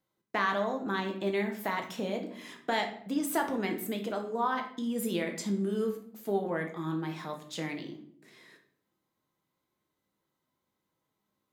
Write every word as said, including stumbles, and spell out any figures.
battle my inner fat kid, but these supplements make it a lot easier to move forward on my health journey.